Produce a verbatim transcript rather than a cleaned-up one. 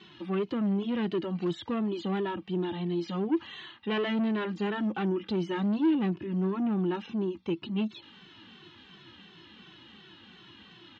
Vao eto amin'ny Radio Don Bosco amin'izao alarobia maraina izao, lalaina analjara anolotra izany lampianao ny ao amin'ny lafiny teknika.